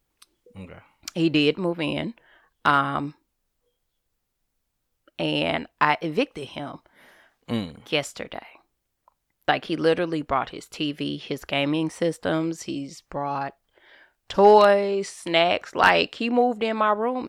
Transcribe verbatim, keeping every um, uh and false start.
Okay. He did move in. Um, and I evicted him mm. yesterday. Like, he literally brought his T V, his gaming systems. He's brought toys, snacks. Like, he moved in my room